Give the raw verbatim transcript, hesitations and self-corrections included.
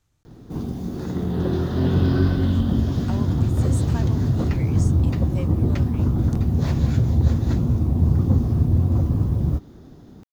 Our busiest time of year is in February.